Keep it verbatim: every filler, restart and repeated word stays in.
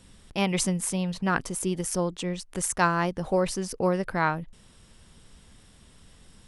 Anderson seemed not to see the soldiers, the sky, the horses, or the crowd.